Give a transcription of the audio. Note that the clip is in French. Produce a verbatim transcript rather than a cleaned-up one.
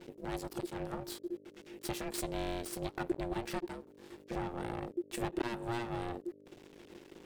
dans les autres salles de vente. Sachant que c'est des, c'est des, un peu des one-shot. Hein. Genre, euh, tu vas pas avoir... Euh,